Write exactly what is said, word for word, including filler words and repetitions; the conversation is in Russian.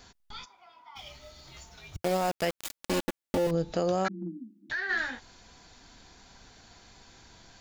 Влад, а четыре пол это ладно?